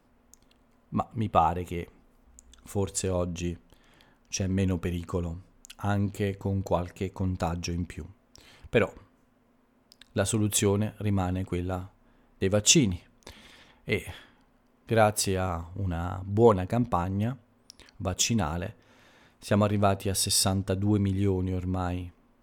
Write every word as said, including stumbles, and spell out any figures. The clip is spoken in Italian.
ma mi pare che forse oggi c'è meno pericolo, anche con qualche contagio in più. Però la soluzione rimane quella dei vaccini e grazie a una buona campagna vaccinale siamo arrivati a sessantadue milioni ormai